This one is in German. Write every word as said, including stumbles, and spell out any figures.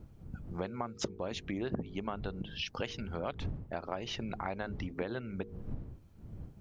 Wenn man zum Beispiel jemanden sprechen hört, erreichen einen die Wellen mit